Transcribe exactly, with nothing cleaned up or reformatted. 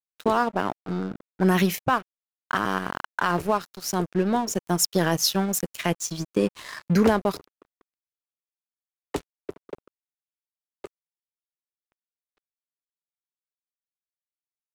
ben, on n'arrive pas à, à avoir tout simplement cette inspiration, cette créativité, d'où l'importance.